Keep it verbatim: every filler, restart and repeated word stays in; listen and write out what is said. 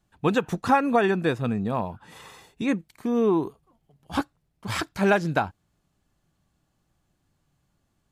먼저 북한 관련돼서는요. 이게 그 확, 확 달라진다.